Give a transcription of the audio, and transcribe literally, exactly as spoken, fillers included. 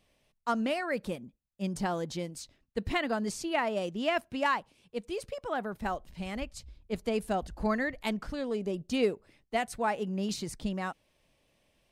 American intelligence, the Pentagon, the C I A, the F B I, if these people ever felt panicked, if they felt cornered, and clearly they do, that's why Ignatius came out